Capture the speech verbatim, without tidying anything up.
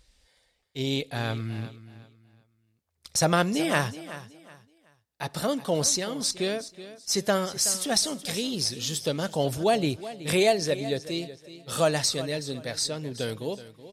Et euh, ça m'a amené à, à prendre conscience que c'est en situation de crise, justement, qu'on voit les réelles habiletés relationnelles d'une personne ou d'un groupe.